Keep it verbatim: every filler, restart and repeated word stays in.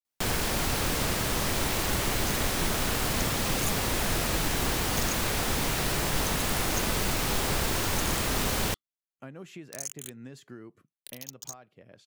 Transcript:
I know she is active in this group and the podcast.